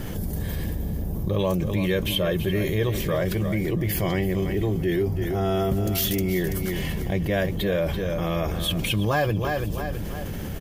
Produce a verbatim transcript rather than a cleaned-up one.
A little on the beat up side, but it, it'll thrive. It'll be it'll be fine. It'll it'll do. Um, let me see here. I got uh, uh, some some lavender.